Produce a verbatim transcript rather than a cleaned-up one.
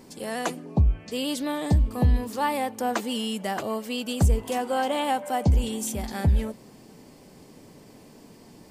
Yeah. Diz-me como vai a tua vida. Ouvi dizer que agora é a Patrícia, a miúda.